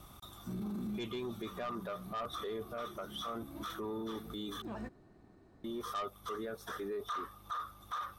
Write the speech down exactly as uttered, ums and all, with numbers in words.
Hiddink became the first ever person to be given South Korean citizenship.